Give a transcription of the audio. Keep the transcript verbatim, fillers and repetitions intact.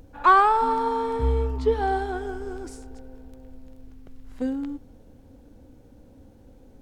I'm just fool.